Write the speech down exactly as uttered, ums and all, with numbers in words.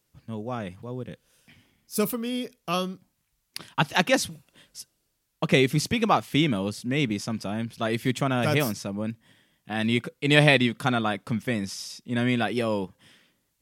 No, why? Why would it? So for me, um, I, th- I guess, okay, if we speak about females, maybe sometimes, like if you're trying to hit on someone and you in your head, you're kind of like convinced, you know what I mean? Like, yo,